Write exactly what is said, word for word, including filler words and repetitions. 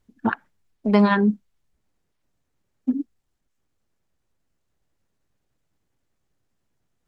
Pak, dengan